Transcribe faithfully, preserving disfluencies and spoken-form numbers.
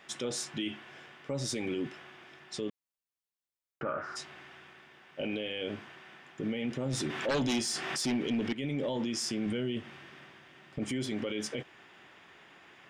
does the processing loop. So and uh, the main processing. All these seem in the beginning. All these seem very confusing, but it's